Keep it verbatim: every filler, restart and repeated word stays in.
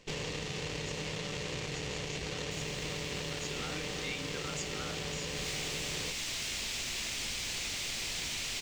nacionales e internacionales.